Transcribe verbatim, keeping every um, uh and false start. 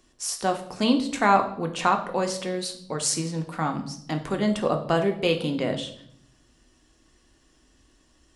Stuff cleaned trout with chopped oysters or seasoned crumbs and put into a buttered baking dish.